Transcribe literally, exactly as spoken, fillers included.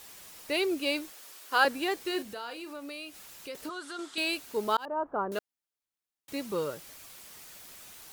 تٔمۍ گیٚوۍ ہادِیہ تہٕ دایہ ومی کیتھوزھم کے کمارا کانو تہِ بٲتھ۔